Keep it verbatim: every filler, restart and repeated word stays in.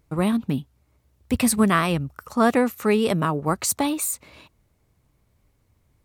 around me. Because when I am clutter-free in my workspace,